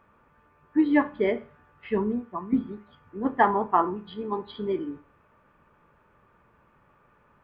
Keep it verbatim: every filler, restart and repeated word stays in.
Plusieurs pièces furent mises en musique, notamment par Luigi Mancinelli.